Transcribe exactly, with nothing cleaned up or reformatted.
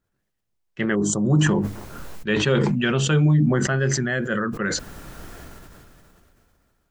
que me gustó mucho. De hecho, yo no soy muy, muy fan del cine de terror, pero es